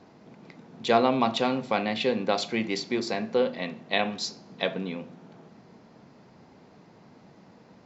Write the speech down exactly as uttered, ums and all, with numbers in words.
Jalan Machang Financial Industry Disputes Center and Elms Avenue